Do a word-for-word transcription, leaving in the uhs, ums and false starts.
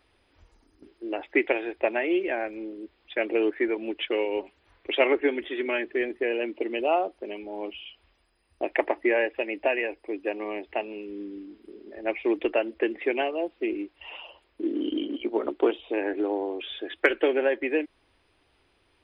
las cifras están ahí, han, se han reducido mucho, pues ha reducido muchísimo la incidencia de la enfermedad. Tenemos las capacidades sanitarias, pues ya no están en absoluto tan tensionadas y, y, y bueno, pues eh, los expertos de la epidemia